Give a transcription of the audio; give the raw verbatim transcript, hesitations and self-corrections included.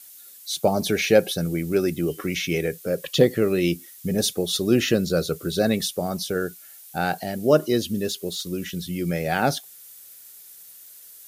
sponsorships, and we really do appreciate it, but particularly Municipal Solutions as a presenting sponsor. Uh, and what is Municipal Solutions, you may ask?